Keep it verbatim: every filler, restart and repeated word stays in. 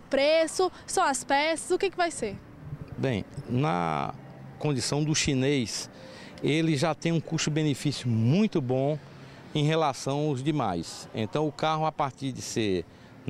Preço, são as peças, o que, que vai ser? Bem, na condição do chinês, ele já tem um custo-benefício muito bom em relação aos demais. Então o carro, a partir de ser